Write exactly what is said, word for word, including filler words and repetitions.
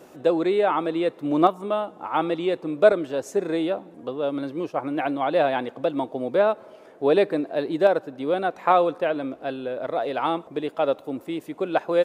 دورية، عمليات منظمة، عمليات مبرمجة سرية ما نجموش احنا نعلنوا عليها يعني قبل ما نقوموا بها، ولكن إدارة الديوانة تحاول تعلم الرأي العام باللي قاعدة تقوم فيه في كل الأحوال.